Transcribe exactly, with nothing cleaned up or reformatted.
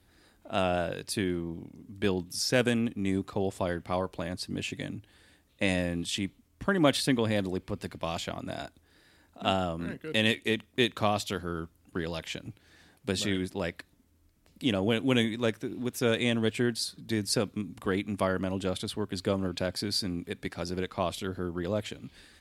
uh, to build seven new coal-fired power plants in Michigan, and she pretty much single-handedly put the kibosh on that. Um, right, and it, it, it cost her her re-election. But right. she was like, you know, when when it, like the, with uh, Ann Richards did some great environmental justice work as governor of Texas, and it, because of it, it cost her her re-election.